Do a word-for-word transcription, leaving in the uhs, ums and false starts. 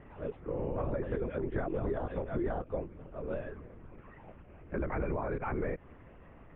let's go. الله يسلمك ان شاء الله ويعصم وياكم. الله يسلم على الوالد عمي.